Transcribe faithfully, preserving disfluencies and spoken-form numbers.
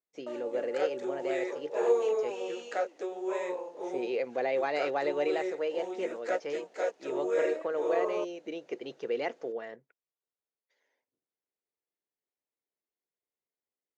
Sí, lo correré, el mono te va a perseguir, ¿cachai? Sí, en bola igual, igual el gorila se puede quedar quieto, ¿cachai? Y vos corres con los weones y tenés que, tenés que pelear, pues weón.